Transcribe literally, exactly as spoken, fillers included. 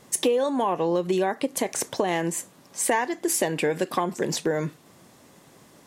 scale model of the architect's plans sat at the center of the conference room.